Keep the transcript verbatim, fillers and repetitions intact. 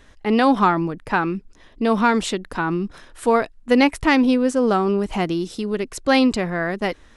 and no harm would come. No harm should come, for the next time he was alone with Hetty, he would explain to her that